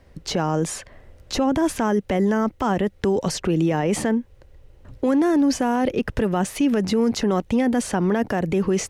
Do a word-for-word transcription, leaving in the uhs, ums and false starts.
Charles ਚੌਦਾਂ ਸਾਲ ਪਹਿਲਾਂ ਭਾਰਤ ਤੋਂ ਆਸਟ੍ਰੇਲੀਆ ਆਏ ਸਨ। ਉਹਨਾਂ ਅਨੁਸਾਰ ਇੱਕ ਪ੍ਰਵਾਸੀ ਵਜੋਂ ਚੁਣੌਤੀਆਂ ਦਾ ਸਾਹਮਣਾ ਕਰਦੇ ਹੋਏ